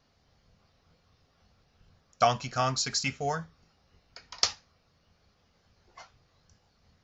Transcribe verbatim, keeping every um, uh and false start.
Donkey Kong sixty-four.